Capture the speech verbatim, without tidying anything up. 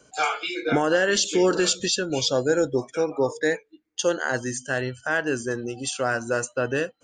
مادرش بردش پیش مشاور و دکتر گفته چون عزیزترین فرد زندگیش رو از دست داده